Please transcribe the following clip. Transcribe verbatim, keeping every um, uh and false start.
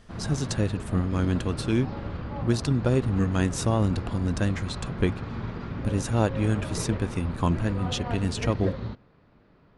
hesitated for a moment or two. Wisdom bade him remain silent upon the dangerous topic, but his heart yearned for sympathy and companionship in his trouble.